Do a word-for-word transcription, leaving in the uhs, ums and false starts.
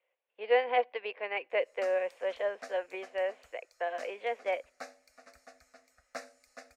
You don't have to be connected to social services sector. It's just that